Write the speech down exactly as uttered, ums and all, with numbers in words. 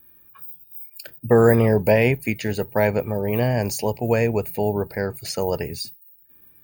Burraneer Bay features a private marina and slipway with full repair facilities.